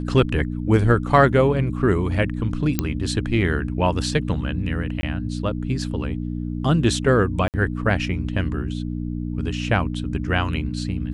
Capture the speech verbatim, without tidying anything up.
Ecliptic, with her cargo and crew, had completely disappeared, while the signalman near at hand slept peacefully, undisturbed by her crashing timbers or the shouts of the drowning seamen.